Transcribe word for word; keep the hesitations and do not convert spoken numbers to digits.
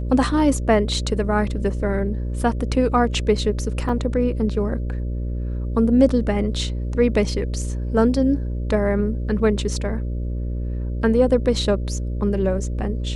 On the highest bench to the right of the throne sat the two archbishops of Canterbury and York. On the middle bench, three bishops, London, Durham, and Winchester, and the other bishops on the lowest bench.